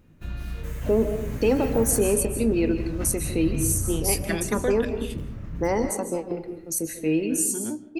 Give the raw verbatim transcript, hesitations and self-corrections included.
com, tendo a consciência primeiro do que você fez, Isso, né? que é muito Sabendo, importante. né? Sabendo o que você fez. Uhum. E